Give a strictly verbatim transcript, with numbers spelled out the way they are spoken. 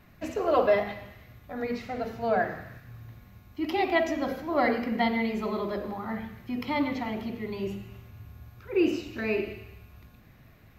Just a little bit and reach for the floor. If you can't get to the floor, you can bend your knees a little bit more. If you can, you're trying to keep your knees pretty straight.